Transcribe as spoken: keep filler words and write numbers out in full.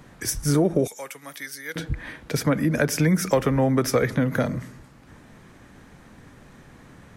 ist so hochautomatisiert, dass man ihn als linksautonom bezeichnen kann.